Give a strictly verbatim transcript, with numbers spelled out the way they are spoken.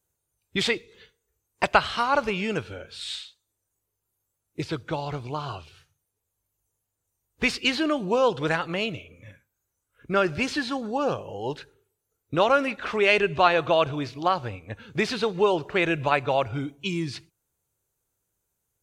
You see, at the heart of the universe is a God of love. This isn't a world without meaning. No, this is a world not only created by a God who is loving, this is a world created by God who is.